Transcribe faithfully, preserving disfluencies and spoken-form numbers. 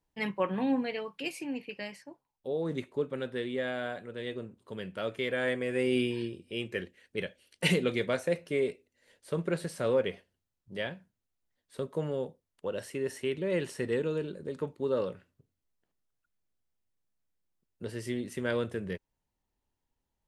¿Tienen por número? ¿Qué significa eso? Uy, disculpa, no te había, no te había con- comentado que era A M D y, e Intel. Mira, lo que pasa es que son procesadores, ¿ya? Son como, por así decirlo, el cerebro del, del computador. No sé si, si me hago entender.